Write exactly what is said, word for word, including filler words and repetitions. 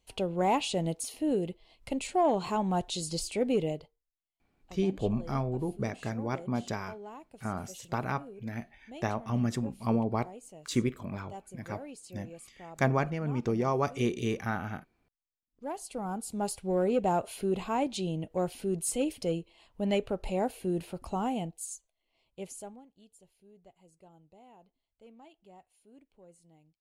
to ration its food, control how much is distributed. ที่ผมเอารูปแบบการวัดมาจากสตาร์ทอัพนะแต่เอามาเอามาวัดชีวิตของเรานะครับนะการวัดเนี่ยมันมีตัวย่อว่า เอ เอ อาร์ Restaurants must worry about food hygiene or food safety when they prepare food for clients. If someone eats a food that has gone bad, they might get food poisoning.